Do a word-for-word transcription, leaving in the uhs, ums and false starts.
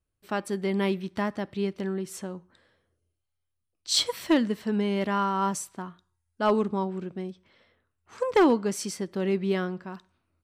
față de naivitatea prietenului său. Ce fel de femeie era asta, la urma urmei? Unde o găsise Torebianca?